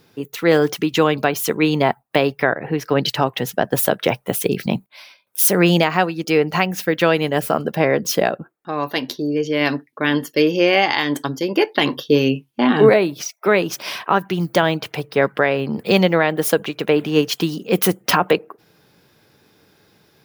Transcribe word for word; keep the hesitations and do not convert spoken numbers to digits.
Thrilled to be joined by Serena Baker, who's going to talk to us about the subject this evening. Serena, how are you doing? Thanks for joining us on the Parents Show. Oh, thank you, Lydia. I'm grand to be here and I'm doing good, thank you. Yeah. Great, great. I've been dying to pick your brain in and around the subject of A D H D. It's a topic